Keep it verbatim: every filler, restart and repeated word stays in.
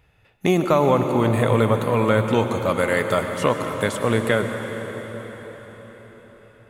Niin kauan kuin he olivat olleet luokkakavereita, Sokrates oli käynyt